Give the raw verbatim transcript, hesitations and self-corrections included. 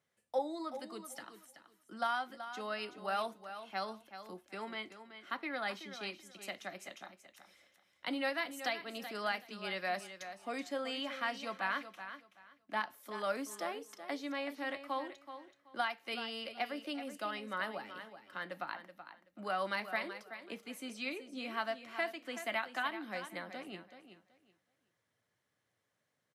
all of the good stuff. Love, Love joy, joy, wealth, wealth health, health, fulfillment, fulfillment, happy relationships, et cetera, et cetera, et cetera. And you know that you know state that when you feel like the universe, like the universe totally, totally has your back? Your back that flow, that flow state, state, as you may have heard it called? called? Like the, like the everything, everything is going, is my, going way my way kind of vibe. Kind of vibe. Well, my, well, friend, my friend, if this is you, you have a perfectly set out garden hose now, don't you?